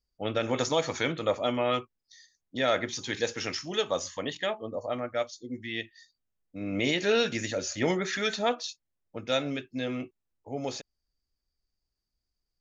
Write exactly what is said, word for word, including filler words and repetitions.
Und dann wurde das neu verfilmt und auf einmal, ja, gibt es natürlich Lesbische und Schwule, was es vorher nicht gab. Und auf einmal gab es irgendwie ein Mädel, die sich als Junge gefühlt hat und dann mit einem homosexuellen